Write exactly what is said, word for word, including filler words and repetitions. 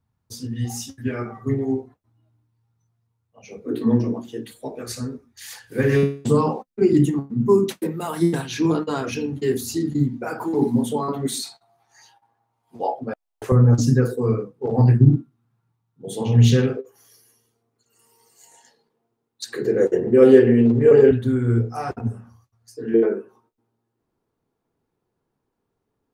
Sylvie, Sylvia, Bruno. Alors, je vois pas tout le monde, j'ai remarqué trois personnes. Valérie, bonsoir. Il y a du monde. Beauté, Maria, Johanna, Geneviève, Sylvie, Paco, bonsoir à tous. Bon, ben, merci d'être au rendez-vous. Bonsoir Jean-Michel. Ce côté-là, il y a Muriel un, Muriel deux, Anne. Salut Anne.